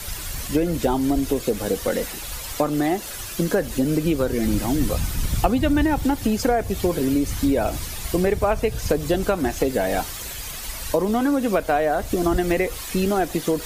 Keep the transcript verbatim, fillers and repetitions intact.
जो इन जामवंतों से भरे पड़े हैं, और मैं इनका जिंदगी भर ऋणी रहूँगा। अभी जब मैंने अपना तीसरा एपिसोड रिलीज़ किया तो मेरे पास एक सज्जन का मैसेज आया और उन्होंने मुझे बताया कि उन्होंने मेरे तीनों एपिसोड